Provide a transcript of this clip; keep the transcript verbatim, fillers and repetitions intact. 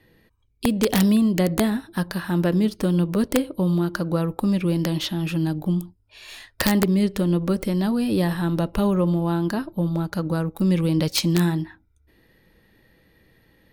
Idi Amin Dada akahamba Milton Obote omu mwaka gwa rukumi rwenda nshanju na gumwe kandi Milton Obote nawe yahamba Paulo Muwanga omu mwaka gwa rukumi rwenda kinaana.